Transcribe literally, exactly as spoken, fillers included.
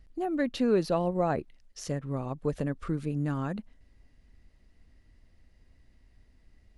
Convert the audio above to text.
"Number two is all right," said Rob with an approving nod.